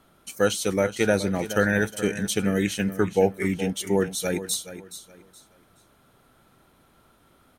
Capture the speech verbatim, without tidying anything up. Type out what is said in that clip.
first selected as an alternative to incineration for bulk agent storage sites.